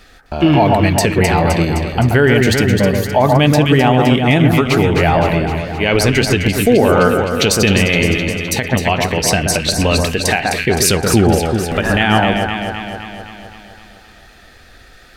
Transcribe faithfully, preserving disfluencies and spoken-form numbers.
uh, mm, augmented reality. I'm very interested in both augmented reality and virtual reality. I was interested before just in a technological sense. I just loved the tech. It was so cool. But now